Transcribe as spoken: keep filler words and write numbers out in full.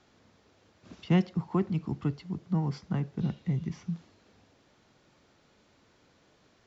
Пять охотников против одного снайпера Эдисона.